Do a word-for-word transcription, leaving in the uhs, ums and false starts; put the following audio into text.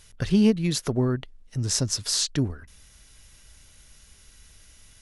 but he had used the word in the sense of steward.